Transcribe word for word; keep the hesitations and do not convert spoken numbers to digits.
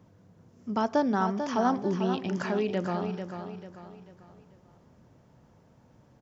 Butter naan, talam ubi and kari debal.